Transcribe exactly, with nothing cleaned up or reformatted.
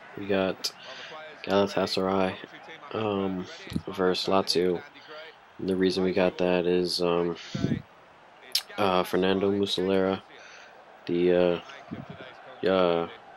We got Galatasaray um, versus Lazio. And the reason we got that is um, uh, Fernando Muslera, the uh, uh,